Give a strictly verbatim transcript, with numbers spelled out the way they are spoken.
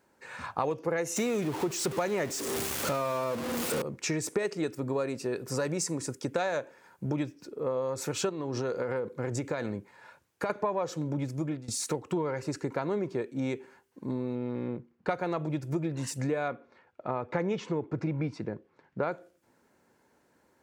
А вот по России хочется понять, э, через пять лет, вы говорите, эта зависимость от Китая будет э, совершенно уже радикальной. Как, по-вашему, будет выглядеть структура российской экономики и э, как она будет выглядеть для э, конечного потребителя? Да?